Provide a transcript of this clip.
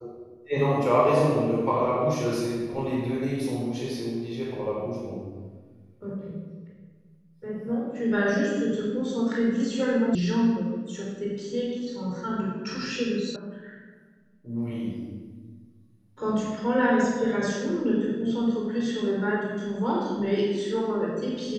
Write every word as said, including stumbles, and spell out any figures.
Et non, tu as raison, le par la bouche, heu, c'est quand les deux nez, ils sont bouchés, c'est obligé par la bouche, donc OK. Maintenant, tu vas juste te concentrer visuellement jambes sur tes pieds qui sont en train de toucher le sol. oui, Quand tu prends la respiration, ne te concentre plus sur le bas de ton ventre, mais sur, heu, tes pieds.